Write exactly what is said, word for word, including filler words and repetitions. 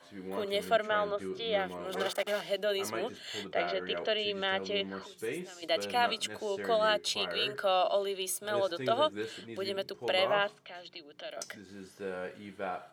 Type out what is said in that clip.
ku neformálnosti a možno až takého hedonizmu. Takže tí, ktorí máte chuť s nami dať kávičku, koláčik, vínko, olivy, smelo do toho, budeme tu pre vás každý útorok.